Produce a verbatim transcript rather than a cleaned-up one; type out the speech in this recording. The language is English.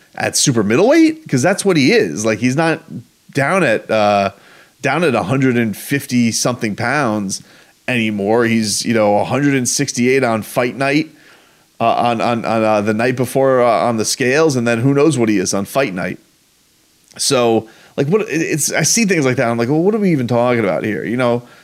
at super middleweight, because that's what he is. Like, he's not down at uh, down at one hundred fifty something pounds anymore. He's, you know, one hundred sixty-eight on fight night, uh, on on, on uh, the night before uh, on the scales, and then who knows what he is on fight night. So, like, what it's I see things like that. I'm like, well, what are we even talking about here? You know,